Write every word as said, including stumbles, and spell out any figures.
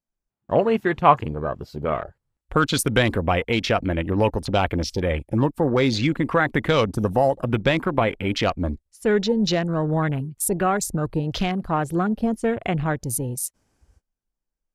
Only if you're talking about the cigar. Purchase The Banker by H. Upmann at your local tobacconist today and look for ways you can crack the code to the vault of The Banker by H. Upmann. Surgeon General warning: cigar smoking can cause lung cancer and heart disease.